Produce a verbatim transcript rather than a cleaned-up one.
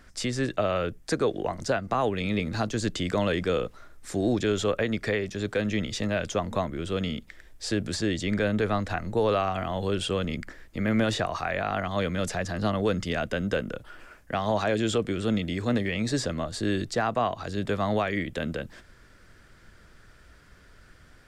其实呃，这个网站八五零一零它就是提供了一个服务，就是说，哎，你可以就是根据你现在的状况，比如说你是不是已经跟对方谈过啦，然后或者说你你们有没有小孩啊，然后有没有财产上的问题啊等等的，然后还有就是说，比如说你离婚的原因是什么，是家暴还是对方外遇等等。